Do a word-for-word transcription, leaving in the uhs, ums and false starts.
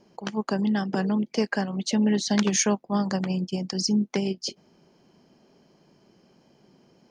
kuvukamo intambara n'umutekano muke muri rusange bishobora kubangamira ingendo z'indege